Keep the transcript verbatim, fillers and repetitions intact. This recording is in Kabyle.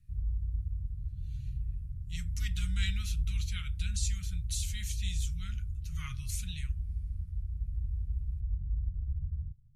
يبوي-d amaynut ddurt iɛeddan s yiwet n tesfift i yezwal tbeɛdeḍ fell-i.